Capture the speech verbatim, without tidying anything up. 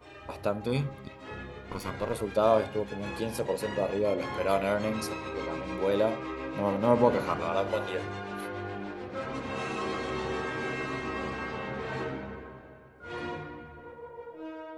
bastante. Presentó resultados, estuvo como un quince por ciento arriba de lo esperado en earnings, que también vuela. No, no me puedo quejar, la verdad, buen día.